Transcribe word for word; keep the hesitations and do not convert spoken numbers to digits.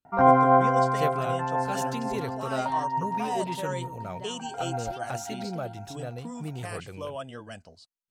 जेब्ला कास्टिं डिरेक्टरा मुभि अडिशननि उनाव आंनो आसि बिमा दिन्थिनानै मिनिहरदोंमोन।